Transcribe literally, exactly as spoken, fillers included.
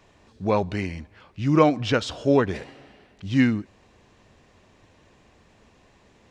well-being. You don't just hoard it. You